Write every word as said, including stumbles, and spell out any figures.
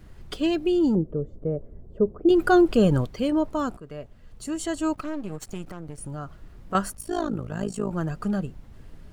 警備員として食品関係のテーマパークで駐車場管理をしていたんですが、バスツアーの来場がなくなり、